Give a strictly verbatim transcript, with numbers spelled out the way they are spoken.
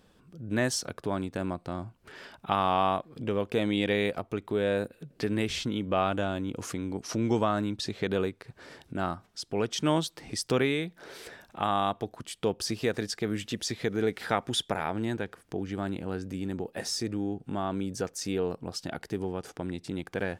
dnes aktuální témata a do velké míry aplikuje dnešní bádání o fungování psychedelik na společnost, historii. A pokud to psychiatrické využití psychedelik chápu správně, tak v používání L S D nebo acidu má mít za cíl vlastně aktivovat v paměti některé